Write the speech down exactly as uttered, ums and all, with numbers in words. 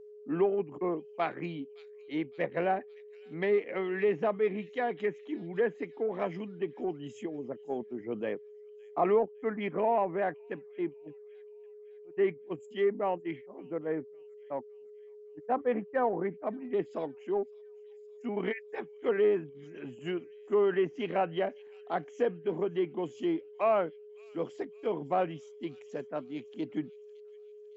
Londres, Paris et Berlin. Mais euh, les Américains, qu'est-ce qu'ils voulaient? C'est qu'on rajoute des conditions aux accords de Genève. Alors que l'Iran avait accepté de négocier, mais en échange de les sanctions. Les Américains ont rétabli les sanctions sous réserve que les, que les Iraniens acceptent de renégocier, un, leur secteur balistique, c'est-à-dire qui est une